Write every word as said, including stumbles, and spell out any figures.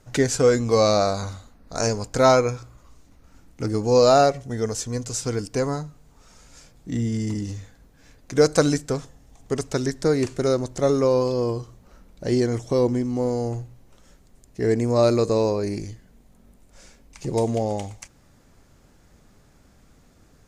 que eso vengo a, a demostrar lo que puedo dar, mi conocimiento sobre el tema y creo estar listo, espero estar listo y espero demostrarlo ahí en el juego mismo, que venimos a darlo todo y que podamos